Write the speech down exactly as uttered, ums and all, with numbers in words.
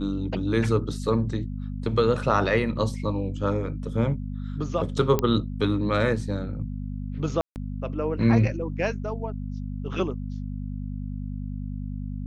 بالليزر بالسنتي، تبقى داخلة على العين أصلا ومش عارف أنت فاهم. بالظبط فبتبقى بال... بالمقاس يعني. بالظبط. طب لو الحاجه، امم لو الجهاز دوت غلط،